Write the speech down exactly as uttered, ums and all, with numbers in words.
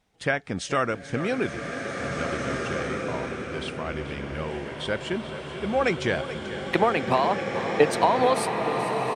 tech and startup community. W J R, this Friday being no exception. Good morning, Jeff. Good morning, Paul. It's almost